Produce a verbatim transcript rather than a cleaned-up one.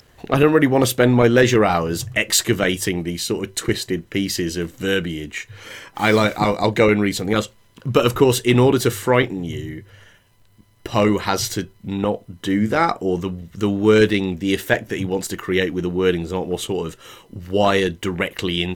I don't really want to spend my leisure hours excavating these sort of twisted pieces of verbiage. I like, I'll, I'll go and read something else. But of course, in order to frighten you, Poe has to not do that, or the the wording, the effect that he wants to create with the wording is not more sort of wired directly into